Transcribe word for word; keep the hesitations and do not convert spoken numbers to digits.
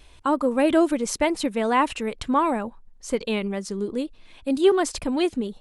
"I'll go right over to Spencerville after it tomorrow," said Anne resolutely, "and you must come with me.